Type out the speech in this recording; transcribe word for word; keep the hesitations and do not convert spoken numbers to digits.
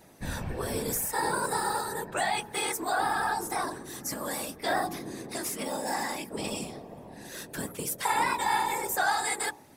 Waited so long to break these walls down, to wake up and feel like me. Put these patterns all in the